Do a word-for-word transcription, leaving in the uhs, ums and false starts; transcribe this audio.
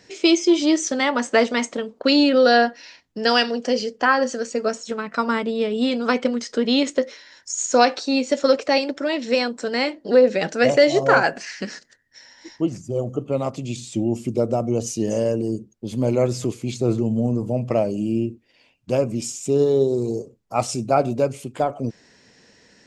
Benefícios disso, né? Uma cidade mais tranquila, não é muito agitada, se você gosta de uma calmaria aí, não vai ter muito turista. Só que você falou que tá indo para um evento, né? O evento vai ser agitado. Pois é, um campeonato de surf da W S L, os melhores surfistas do mundo vão para aí. Deve ser, a cidade deve ficar com